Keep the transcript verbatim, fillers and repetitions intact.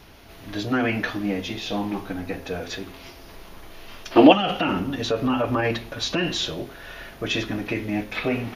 There's no ink on the edges, so I'm not going to get dirty. And what I've done is I've, I've made a stencil which is going to give me a clean